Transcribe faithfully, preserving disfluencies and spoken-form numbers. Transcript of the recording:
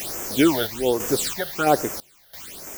do is we'll just skip back a